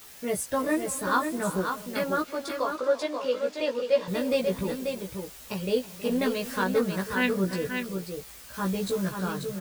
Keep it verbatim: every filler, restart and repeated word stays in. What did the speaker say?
restaurant साफ न हो ऐं मां कुझु कॉकरोचनि खे हिते हुते हलंदे ॾिठो अहिड़े किन में खाधो न खाइणु घुरिजे खाधे जो नकार